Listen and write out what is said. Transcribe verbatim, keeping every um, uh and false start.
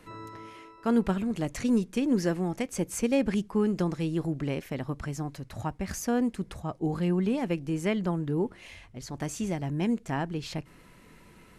Quand nous parlons de la Trinité, nous avons en tête cette célèbre icône d'Andrei Roublev. Elle représente trois personnes, toutes trois auréolées avec des ailes dans le dos. Elles sont assises à la même table et chaque